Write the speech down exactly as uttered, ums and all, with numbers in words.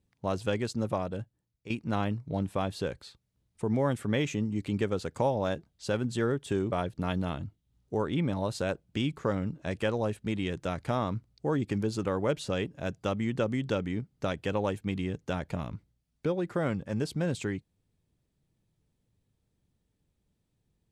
Las Vegas, Nevada, eight nine one five six. For more information, you can give us a call at seven zero two, five nine nine or email us at b crone at get a life media dot com, or you can visit our website at w w w dot get a life media dot com. Billy Crone and this ministry